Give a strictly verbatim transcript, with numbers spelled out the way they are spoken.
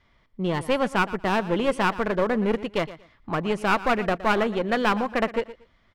நீ அசைவம் சாப்பிட்டா வெளியே சாப்பிடுறதோட நிறுத்திக்க. மதிய சாப்பாடு டப்பால என்னெல்லாமோ கிடக்கு.